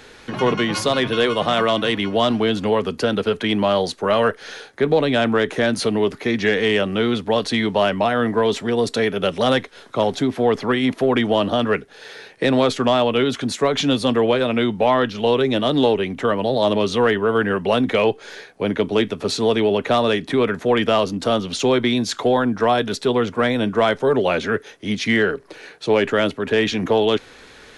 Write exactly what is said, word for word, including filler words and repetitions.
For it to be sunny today with a high around eighty-one, winds north at ten to fifteen miles per hour. Good morning, I'm Rick Hansen with K J A N News, brought to you by Myron Gross Real Estate at Atlantic. Call two four three, four one zero zero. In Western Iowa news, construction is underway on a new barge loading and unloading terminal on the Missouri River near Blencoe. When complete, the facility will accommodate two hundred forty thousand tons of soybeans, corn, dried distiller's grain, and dry fertilizer each year. Soy Transportation Coalition